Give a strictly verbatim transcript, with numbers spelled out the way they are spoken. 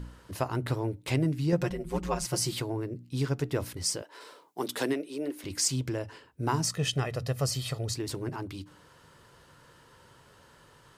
Verankerung kennen wir bei den Vaudoise-Versicherungen Ihre Bedürfnisse und können Ihnen flexible, maßgeschneiderte Versicherungslösungen anbieten.